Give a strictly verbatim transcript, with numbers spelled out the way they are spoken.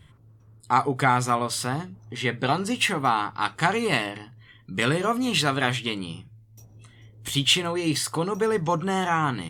A ukázalo se, že Bronzičová a Kariér byli rovněž zavražděni. Příčinou jejich skonu byly bodné rány.